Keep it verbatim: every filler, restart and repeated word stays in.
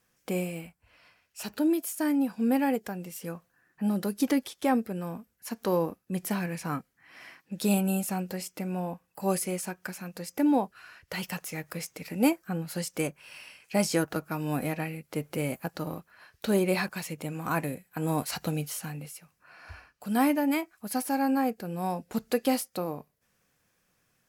で、里光さんに褒められたんですよ。あのドキドキキャンプの佐藤光晴さん、芸人さんとしても構成作家さんとしても大活躍してるね。あのそしてラジオとかもやられてて、あとトイレ博士でもあるあの里光さんですよ。この間ね、おささらナイトのポッドキャスト